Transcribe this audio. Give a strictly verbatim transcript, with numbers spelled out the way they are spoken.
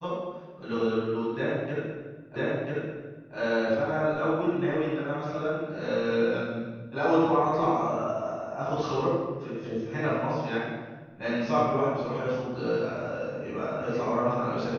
ل- لقدام كده قدام كده. آه، فانا الاول ناوي ان انا مثلا آم، الاول طبعا اطلع آه، اخد خبره في في في هنا في مصر يعني، لان صعب الواحد بصراحه يخرج آه، يبقى يطلع بره مثلا او يسافر